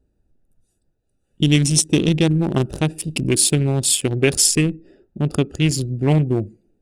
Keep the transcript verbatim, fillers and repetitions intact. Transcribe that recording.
Il existait également un trafic de semences sur Bersée, entreprise Blondeau.